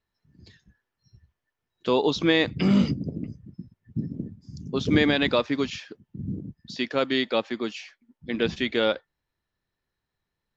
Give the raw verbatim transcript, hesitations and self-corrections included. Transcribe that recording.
तो उसमें उसमें मैंने काफ़ी कुछ सीखा भी, काफ़ी कुछ इंडस्ट्री का